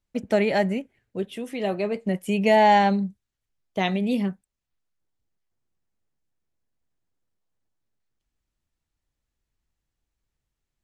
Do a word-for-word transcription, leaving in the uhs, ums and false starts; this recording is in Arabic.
بالطريقة دي وتشوفي لو جابت نتيجة تعمليها.